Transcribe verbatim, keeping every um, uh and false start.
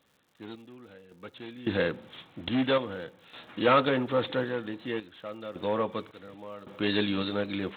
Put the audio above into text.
किरंदुल है, बचेली है, गीडम है। यहाँ का इंफ्रास्ट्रक्चर देखिए, शानदार। गौरव पथ का निर्माण, पेयजल योजना के लिए